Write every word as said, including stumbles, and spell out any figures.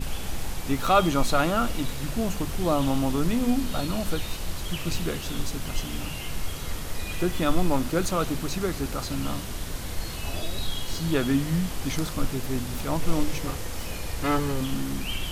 des crabes, j'en sais rien, et puis du coup on se retrouve à un moment donné où, bah non en fait, c'est plus possible avec cette personne-là. Peut-être qu'il y a un monde dans lequel ça aurait été possible avec cette personne-là. S'il y avait eu des choses qui ont été faites différentes le long du chemin. Mmh.